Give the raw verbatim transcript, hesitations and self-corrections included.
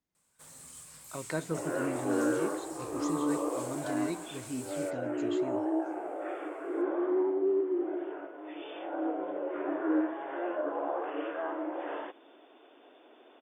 Al cas dels documents biològics, el procés rep el nom genèric de digitalització.